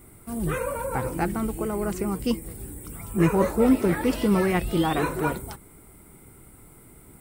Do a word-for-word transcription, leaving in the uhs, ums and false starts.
Para estar dando colaboración aquí, mejor junto el piso y me voy a alquilar al puerto.